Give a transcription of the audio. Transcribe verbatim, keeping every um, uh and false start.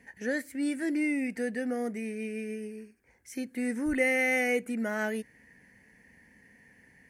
Je suis venu te demander si tu voulais t'y marier.